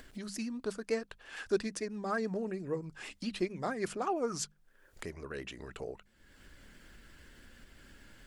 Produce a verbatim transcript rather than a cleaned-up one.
You seem to forget that it's in my morning room, eating my flowers, came the raging retort.